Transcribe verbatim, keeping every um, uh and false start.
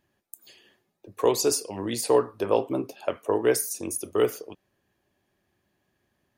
The process of resort development have progressed since the birth of